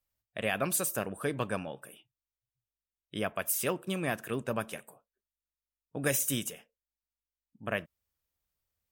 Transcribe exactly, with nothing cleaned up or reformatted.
рядом со старухой-богомолкой. Я подсел к ним и открыл табакерку. «Угостите!» Бродяга